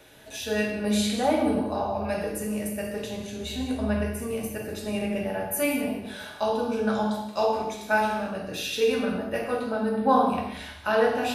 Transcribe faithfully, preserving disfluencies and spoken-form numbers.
Przy myśleniu o, o medycynie estetycznej, przy myśleniu o medycynie estetycznej regeneracyjnej, o tym, że no, oprócz twarzy mamy też szyję, mamy dekolt, mamy dłonie, ale też